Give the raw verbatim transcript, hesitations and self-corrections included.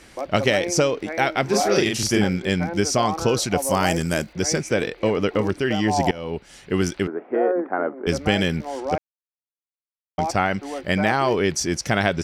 Okay, so I, I'm just really interested in, in this song "Closer to Fine," in that the sense that it, over over thirty years ago, it was it was a hit and kind of has been in the time, and now it's it's kind of had this